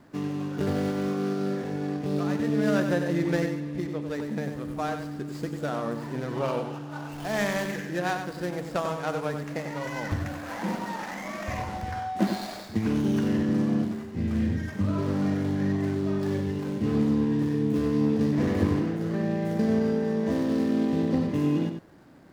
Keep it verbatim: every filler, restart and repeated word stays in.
I didn't realize that you make people play tennis for five to six hours in a row, and you have to sing a song, otherwise you can't go home.